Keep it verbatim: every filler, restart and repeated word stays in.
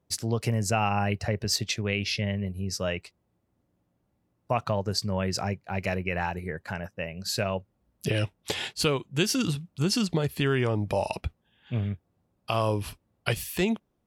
look in his eye type of situation. And he's like, fuck all this noise. I, I got to get out of here kind of thing. So, yeah. So this is, this is my theory on Bob mm-hmm. of, I think